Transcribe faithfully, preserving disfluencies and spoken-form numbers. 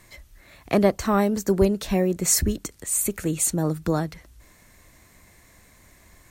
and at times the wind carried the sweet, sickly smell of blood.